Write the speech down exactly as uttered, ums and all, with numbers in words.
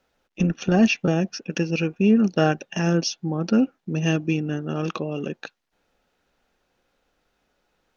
In flashbacks, it is revealed that Al's mother may have been an alcoholic.